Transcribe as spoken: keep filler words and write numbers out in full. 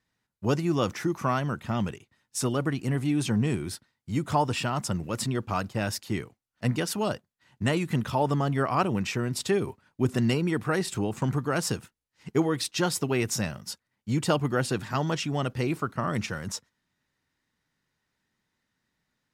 Whether you love true crime or comedy, celebrity interviews or news, you call the shots on what's in your podcast queue. And guess what? Now you can call them on your auto insurance too, with the Name Your Price tool from Progressive. It works just the way it sounds. You tell Progressive how much you want to pay for car insurance.